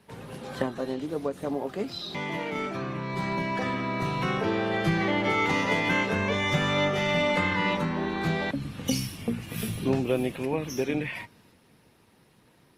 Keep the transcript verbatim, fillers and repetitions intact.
Champagne juga buat kamu, oke? Okay? Belum berani keluar, biarin deh.